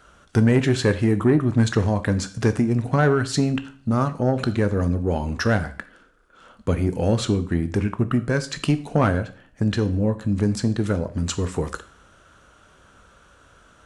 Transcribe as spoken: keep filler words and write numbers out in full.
The Major said he agreed with Mister Hawkins that the Inquirer seemed not altogether on the wrong track, but he also agreed that it would be best to keep quiet until more convincing developments were forthcoming.